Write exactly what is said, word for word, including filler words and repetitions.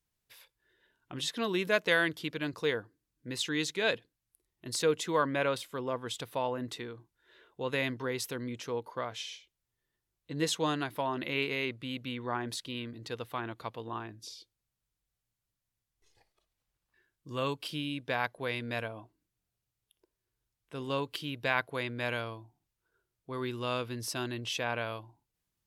I'm just going to leave that there and keep it unclear. Mystery is good, and so too are meadows for lovers to fall into while they embrace their mutual crush. In this one, I fall an A A B B rhyme scheme until the final couple lines. Low-key backway meadow. The low-key backway meadow, where we love in sun and shadow,